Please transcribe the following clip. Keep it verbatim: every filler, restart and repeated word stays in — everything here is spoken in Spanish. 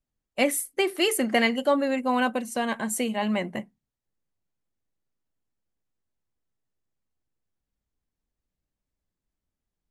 Es difícil tener que convivir con una persona así, realmente.